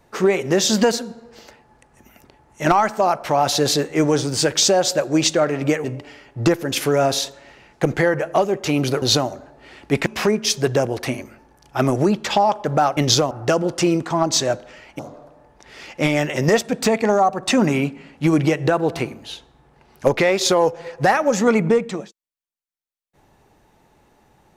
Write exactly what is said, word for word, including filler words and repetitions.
create. This is this, in our thought process, it, it was the success that we started to get a difference for us compared to other teams that were zone. Because we preached the double team. I mean, we talked about in zone, double team concept. And in this particular opportunity, you would get double teams. Okay, so that was really big to us.